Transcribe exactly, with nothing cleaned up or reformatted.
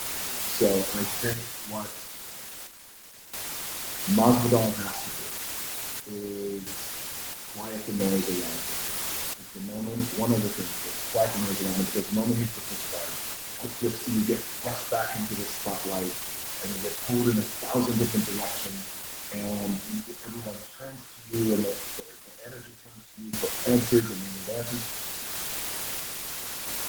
So I think what Masvidal has to do is quiet the noise around him. At the moment, one of the things is quiet the noise around him, because the moment he puts his guard, just so you get thrust back into the spotlight and you get pulled in a thousand different directions, and you, everyone turns to you, and the, the, the energy turns to you for answers and answers.